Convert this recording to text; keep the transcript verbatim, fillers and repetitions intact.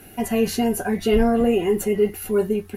Citations are generally intended for the